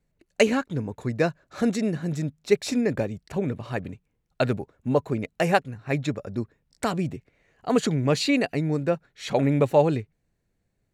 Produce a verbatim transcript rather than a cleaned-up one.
ꯑꯩꯍꯥꯛꯅ ꯃꯈꯣꯏꯗ ꯍꯟꯖꯤꯟ ꯍꯟꯖꯤꯟ ꯆꯦꯛꯁꯤꯟꯅ ꯒꯥꯔꯤ ꯊꯧꯅꯕ ꯍꯥꯏꯕꯅꯤ, ꯑꯗꯨꯕꯨ ꯃꯈꯣꯏꯅ ꯑꯩꯍꯥꯛꯅ ꯍꯥꯏꯖꯕ ꯑꯗꯨ ꯇꯥꯕꯤꯗꯦ ꯑꯃꯁꯨꯡ ꯃꯁꯤꯅ ꯑꯩꯉꯣꯟꯗ ꯁꯥꯎꯅꯤꯡꯕ ꯐꯥꯎꯍꯜꯂꯤ ꯫